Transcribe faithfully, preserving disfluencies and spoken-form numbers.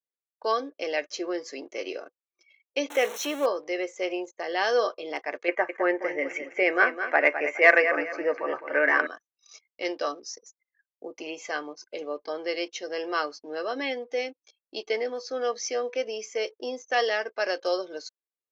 con el archivo en su interior. Este archivo debe ser instalado en la carpeta fuentes del sistema para que sea reconocido por los programas. Entonces, utilizamos el botón derecho del mouse nuevamente y tenemos una opción que dice instalar para todos los